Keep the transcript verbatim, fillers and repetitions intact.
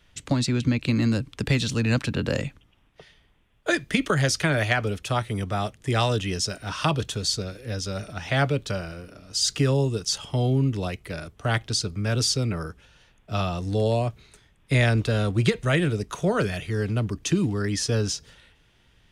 points he was making in the, the pages leading up to today. Pieper has kind of a habit of talking about theology as a, a habitus, uh, as a, a habit, a, a skill that's honed like a practice of medicine or uh, law. And uh, we get right into the core of that here in number two, where he says,